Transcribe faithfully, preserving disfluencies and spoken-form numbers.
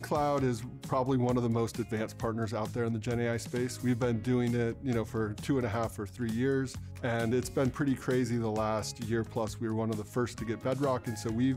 Cloud is probably one of the most advanced partners out there in the Gen A I space. We've been doing it, you know, for two and a half or three years, and it's been pretty crazy the last year plus. We were one of the first to get Bedrock, and so we've